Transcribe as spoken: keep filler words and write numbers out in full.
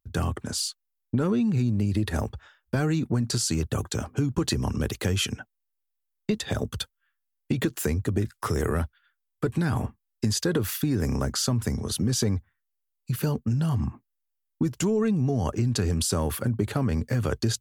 the darkness. Knowing he needed help, Barry went to see a doctor who put him on medication. It helped. He could think a bit clearer, but now, instead of feeling like something was missing, he felt numb, withdrawing more into himself and becoming ever distant.